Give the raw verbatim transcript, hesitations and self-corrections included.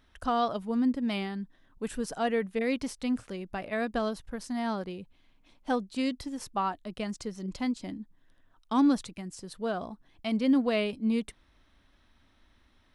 call of woman to man, which was uttered very distinctly by Arabella's personality, held Jude to the spot against his intention, almost against his will, and in a way new to